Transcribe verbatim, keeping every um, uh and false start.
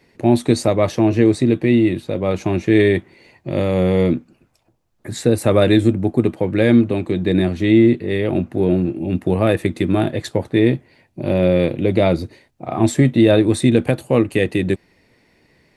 Je pense que ça va changer aussi le pays. Ça va changer, euh, ça, ça va résoudre beaucoup de problèmes donc d'énergie et on, pour- on, on pourra effectivement exporter euh, le gaz. Ensuite, il y a aussi le pétrole qui a été